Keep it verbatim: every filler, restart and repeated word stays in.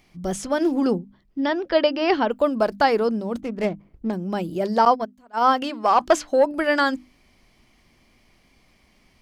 ಬಸವನ್ ಹುಳು ನನ್ ಕಡೆಗೇ ಹರ್ಕೊಂಡ್ ಬರ್ತಾ ಇರೋದ್ ನೋಡ್ತಿದ್ರೆ ನಂಗ್ ಮೈಯೆಲ್ಲ ಒಂಥರ ಆಗಿ ವಾಪಸ್ ಹೋಗ್ಬಿಡಣ ಅನ್ಸ್ತಿದೆ.